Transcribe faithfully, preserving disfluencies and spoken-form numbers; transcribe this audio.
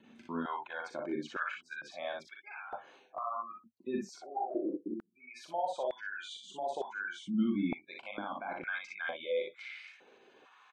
through. Garrett's got the instructions in his hands. But yeah, um, it's oh, the Small Soldiers, Small Soldiers movie that came out back in nineteen ninety-eight.